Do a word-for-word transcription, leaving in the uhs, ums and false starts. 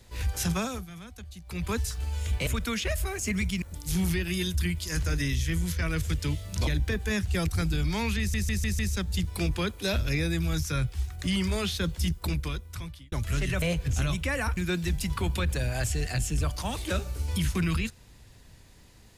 Ça va, Vava, ta petite compote? Et photo chef, hein, c'est lui qui... Vous verriez le truc. Attendez, je vais vous faire la photo. Bon. Il y a le pépère qui est en train de manger c'est, c'est, c'est, c'est, sa petite compote, là. Regardez-moi ça. Il mange sa petite compote, tranquille. En plein. C'est, de la... hey, c'est Alors... nickel, hein. Il nous donne des petites compotes à seize heures trente, là. Il faut nourrir